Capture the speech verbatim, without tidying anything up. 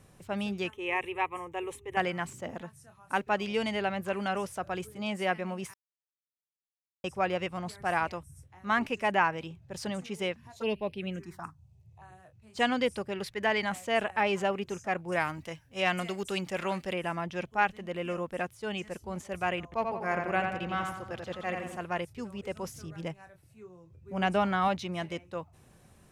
famiglie che arrivavano dall'ospedale Nasser. Al padiglione della Mezzaluna Rossa palestinese abbiamo visto ai quali avevano sparato, ma anche cadaveri, persone uccise solo pochi minuti fa. Ci hanno detto che l'ospedale Nasser ha esaurito il carburante e hanno dovuto interrompere la maggior parte delle loro operazioni per conservare il poco carburante rimasto per cercare di salvare più vite possibile. Una donna oggi mi ha detto: